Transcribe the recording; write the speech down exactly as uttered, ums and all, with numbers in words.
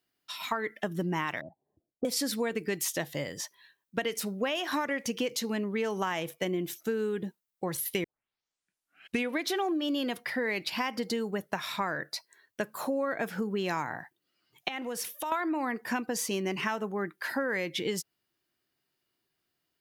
heart of the matter. This is where the good stuff is. But it's way harder to get to in real life than in food or theory. The original meaning of courage had to do with the heart, the core of who we are, and was far more encompassing than how the word courage is.